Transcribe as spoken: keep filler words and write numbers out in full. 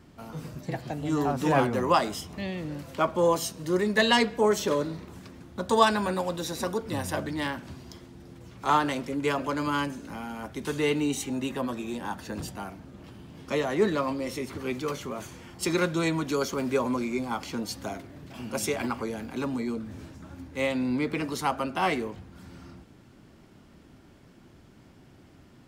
you do otherwise. Mm. Tapos, during the live portion, natuwa naman ako doon sa sagot niya. Sabi niya, ah, naintindihan ko naman, uh, Tito Dennis, hindi ka magiging action star. Kaya yun lang ang message ko kay Joshua. Siguraduhin mo, Joshua, hindi ako magiging action star. Kasi anak ko yan, alam mo yun. And may pinag-usapan tayo.